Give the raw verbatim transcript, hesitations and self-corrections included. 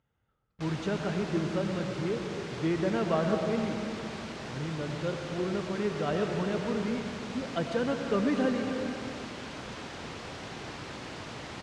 पुढच्या काही दिवसांमध्ये वेदना वाढत गेली आणि नंतर पूर्णपणे गायब होण्यापूर्वी ती अचानक कमी झाली.